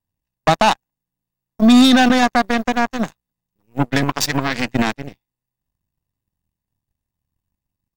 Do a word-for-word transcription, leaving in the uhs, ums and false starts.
Bata, humihina na yata benta natin ah. Problema kasi mga agente natin eh.